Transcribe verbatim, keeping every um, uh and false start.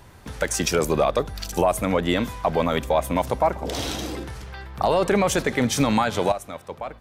таксі через додаток, власним водієм або навіть власним автопарком. Але отримавши таким чином майже власний автопарк,